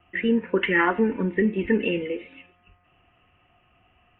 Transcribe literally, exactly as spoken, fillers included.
Proteasen und sind diesem ähnlich.